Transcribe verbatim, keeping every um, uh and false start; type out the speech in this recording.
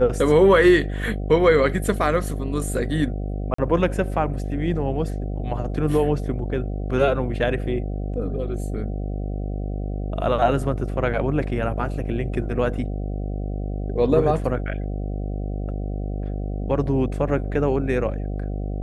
طب بس. هو ايه؟ هو ايه اكيد سف على نفسه في النص اكيد. ما انا بقول لك سف على المسلمين وهو مسلم، هم حاطينه اللي هو مسلم وكده بدأنا ومش عارف ايه. يا نهار اسود. انا أنا لازم تتفرج، بقول لك ايه، انا هبعت لك اللينك دلوقتي، والله روح بعت. اتفرج عليه برضه، اتفرج كده وقول لي ايه رأيك.